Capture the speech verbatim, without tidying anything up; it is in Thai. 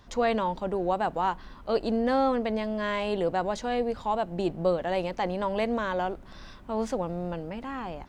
ช่วยน้องเขาดูว่าแบบว่าเอออินเนอร์มันเป็นยังไงหรือแบบว่าช่วยวิเคราะห์แบบบีทเบิร์ดอะไรอย่างเงี้ยแต่นี่น้องเล่นมาแล้วเรารู้สึกว่ามันไม่ได้อะ